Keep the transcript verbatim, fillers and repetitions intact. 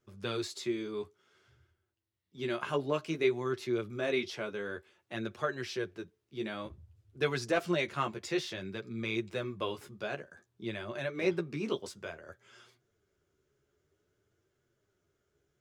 those two, you know, how lucky they were to have met each other, and the partnership that, you know, there was definitely a competition that made them both better, you know, and it made the Beatles better.